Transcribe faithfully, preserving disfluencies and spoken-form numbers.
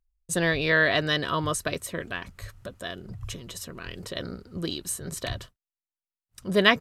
in her ear and then almost bites her neck, but then changes her mind and leaves instead. The next